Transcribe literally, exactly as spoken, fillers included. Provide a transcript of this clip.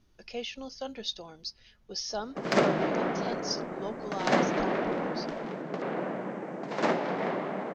occasional thunderstorms with some intense localized downpours.